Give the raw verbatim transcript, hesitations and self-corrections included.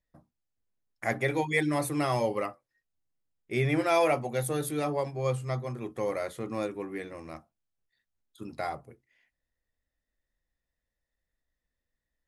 Aquí el gobierno hace una obra, y ni una obra, porque eso de Ciudad Juan Bosch es una constructora, eso no es del gobierno, nada, es un tape.